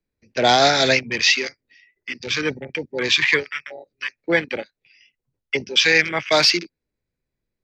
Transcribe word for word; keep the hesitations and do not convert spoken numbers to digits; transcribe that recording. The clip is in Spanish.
entrada a la inversión. Entonces, de pronto, por eso es que uno no, no encuentra. Entonces, es más fácil